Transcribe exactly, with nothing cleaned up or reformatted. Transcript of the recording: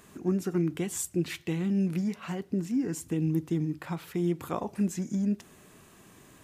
unseren Gästen stellen. Wie halten Sie es denn mit dem Kaffee? Brauchen Sie ihn?